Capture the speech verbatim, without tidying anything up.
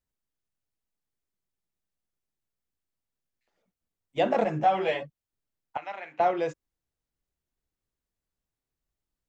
Y anda rentable, anda rentable.